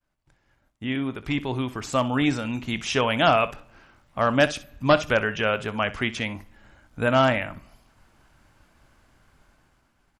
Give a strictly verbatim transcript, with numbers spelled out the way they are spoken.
You, the people who for some reason keep showing up, are a much, much better judge of my preaching than I am.